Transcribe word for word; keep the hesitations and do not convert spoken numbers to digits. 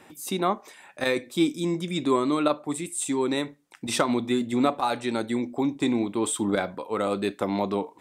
no? eh, che individuano la posizione, diciamo, di una pagina, di un contenuto sul web. Ora l'ho detto in modo